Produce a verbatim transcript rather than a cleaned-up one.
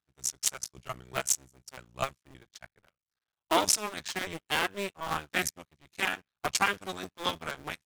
the Successful Drumming Lessons, and so I'd love for you to check it out. Also, make sure you add me on Facebook if you can. I'll try and put a link below, but I might